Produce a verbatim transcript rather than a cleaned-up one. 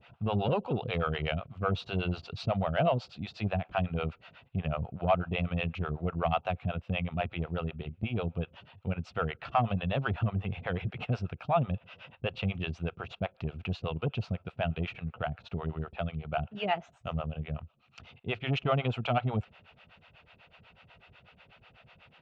the local area versus somewhere else, you see that kind of, you know, water damage or wood rot, that kind of thing, it might be a really big deal. But when it's very common in every home in the area because of the climate, that changes the perspective just a little bit, just like the foundation crack story we were telling you about Yes. a moment ago. If you're just joining us, we're talking with